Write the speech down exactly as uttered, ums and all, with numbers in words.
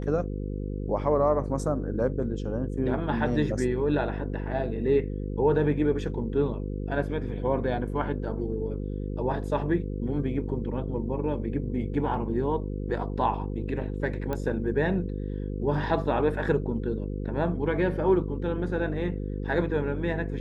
كده، واحاول اعرف مثلا العيب اللي شغالين يا فيه عم منين محدش مثلا. بيقول على حد حاجه ليه. هو ده بيجيب يا باشا كونتينر. انا سمعت في الحوار ده، يعني في واحد ابو ابو واحد صاحبي المهم بيجيب كونتينرات من بره، بيجيب بيجيب عربيات بيقطعها، بيجي راح فاكك مثلا البيبان وحاطط العربيه في اخر الكونتينر تمام، وراح جايب في اول الكونتينر مثلا ايه حاجه بتبقى مرميه هناك في